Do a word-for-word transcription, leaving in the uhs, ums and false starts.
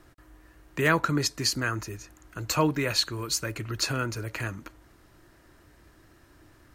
The alchemist dismounted and told the escorts they could return to the camp.